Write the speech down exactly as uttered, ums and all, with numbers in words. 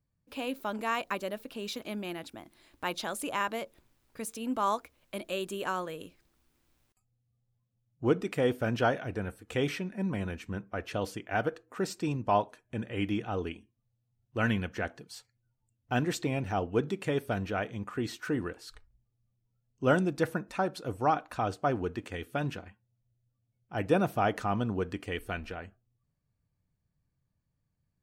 K Fungi Identification and Management by Chelsea Abbott, Christine Balk, and A D Ali. Wood Decay Fungi Identification and Management by Chelsea Abbott, Christine Balk, and A D Ali. Learning objectives. Understand how wood decay fungi increase tree risk. Learn the different types of rot caused by wood decay fungi. Identify common wood decay fungi.